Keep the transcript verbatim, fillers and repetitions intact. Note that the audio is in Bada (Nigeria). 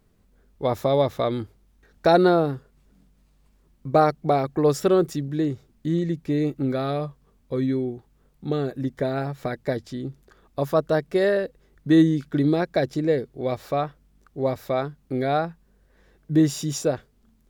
wafa wafam kana baklɔsɔ́rɔ́ tiblé ílíke ŋgá oyo má lika fákaci ɔfatakɛ beyi klima kacilɛ wafá wafá ŋgá besisa